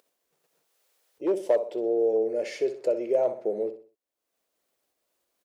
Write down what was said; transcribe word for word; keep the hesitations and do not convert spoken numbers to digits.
Io ho fatto una scelta di campo molto